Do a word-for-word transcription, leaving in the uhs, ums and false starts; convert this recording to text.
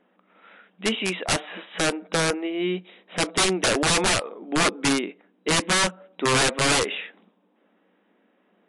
This is certainly something that Walmart would be able to leverage.